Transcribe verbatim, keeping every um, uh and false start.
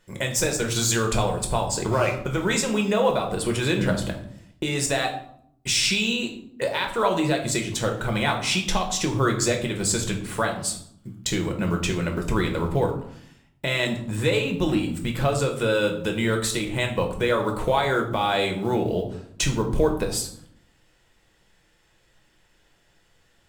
and says there's a zero tolerance policy. Right. But the reason we know about this, which is interesting, is that she, after all these accusations started coming out, she talks to her executive assistant friends, to number two and number three in the report. And they believe, because of the, the New York State handbook, they are required by rule to report this.